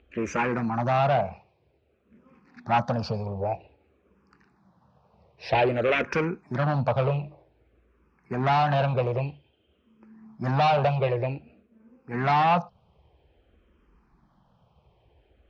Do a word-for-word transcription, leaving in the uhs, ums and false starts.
சாயிடம் மனதார பிரார்த்தனை செய்து கொள்வோம். சாயின் அருளாற்றல் இரவும் பகலும் எல்லா நேரங்களிலும் எல்லா இடங்களிலும் எல்லா